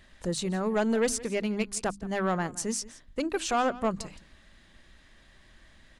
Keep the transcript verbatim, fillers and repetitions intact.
Others, you know, run the risk of getting mixed up in their romances. Think of Charlotte Bronte.